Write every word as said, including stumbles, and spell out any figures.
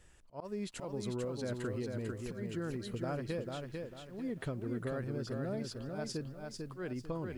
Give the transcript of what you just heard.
All these troubles All these arose troubles after arose he had after made three journeys without a hitch, and we had come to regard him as a nice, placid, gritty pony.